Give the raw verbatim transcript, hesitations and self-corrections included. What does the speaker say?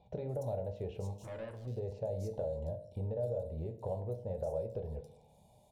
സ്ത്രീയുടെ മരണശേഷം മൊറാർജി ദേശായിയെ തഴഞ്ഞ് ഇന്ദിരാഗാന്ധിയെ കോൺഗ്രസ് നേതാവായി തെരഞ്ഞെടുത്തു.